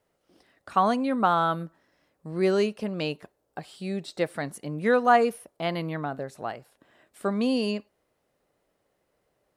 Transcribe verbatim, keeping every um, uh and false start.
Calling your mom really can make a huge difference in your life and in your mother's life. For me,